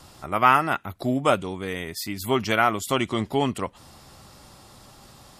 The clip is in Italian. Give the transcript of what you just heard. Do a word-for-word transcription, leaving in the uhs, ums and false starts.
a La Habana, a Cuba, dove si svolgerà lo storico incontro